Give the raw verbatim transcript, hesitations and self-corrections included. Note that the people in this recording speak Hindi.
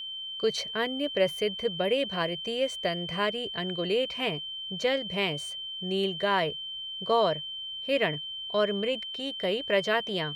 कुछ अन्य प्रसिद्ध बड़े भारतीय स्तनधारी अनगुलेट हैं जल भैंस, नीलगाय, गौर, हिरण और मृग की कई प्रजातियाँ।